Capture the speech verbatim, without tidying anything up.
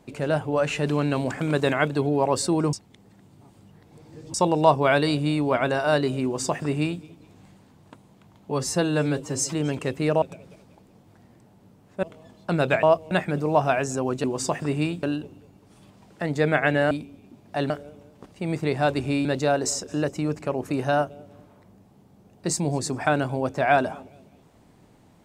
له وأشهد أن محمدا عبده ورسوله صلى الله عليه وعلى آله وصحبه وسلم تسليما كثيرا. أما بعد، نحمد الله عز وجل وصحبه أن جمعنا في مثل هذه المجالس التي يذكر فيها اسمه سبحانه وتعالى.